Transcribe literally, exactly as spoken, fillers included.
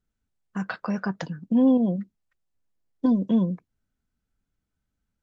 あ、かっこよかったな。うん。うんうん。